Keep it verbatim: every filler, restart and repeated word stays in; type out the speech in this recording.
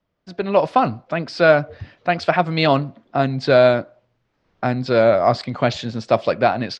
It's been a lot of fun. Thanks, uh, thanks for having me on and uh, and uh, asking questions and stuff like that. And it's